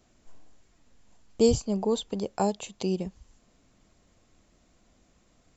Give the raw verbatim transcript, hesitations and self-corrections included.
песня господи а четыре